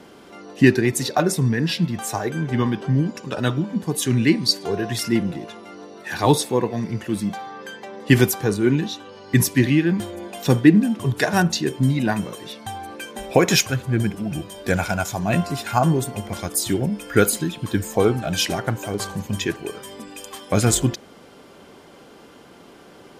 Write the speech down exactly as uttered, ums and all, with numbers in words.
Hier dreht sich alles um Menschen, die zeigen, wie man mit Mut und einer guten Portion Lebensfreude durchs Leben geht. Herausforderungen inklusive. Hier wird's persönlich, inspirierend, verbindend und garantiert nie langweilig. Heute sprechen wir mit Udo, der nach einer vermeintlich harmlosen Operation plötzlich mit den Folgen eines Schlaganfalls konfrontiert wurde. Was als Routine